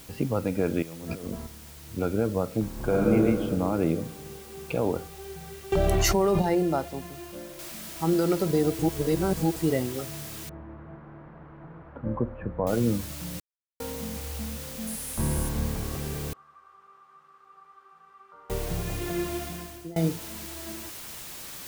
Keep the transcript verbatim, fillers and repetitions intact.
ऐसी बातें कर रही हो, मतलब लग रहा है बातें कर नहीं रही, सुना रही हो। क्या हुआ? छोड़ो भाई इन बातों को, हम दोनों तो बेवकूफ बेवकूफ ही रहेंगे। तुम कुछ छुपा रही हो? नहीं।